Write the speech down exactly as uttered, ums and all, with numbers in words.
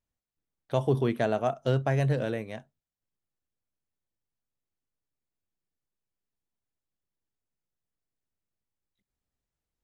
ก็คุยคุยกันแล้วก็เออไปกันเถอะอะไรอย่างเงี้ย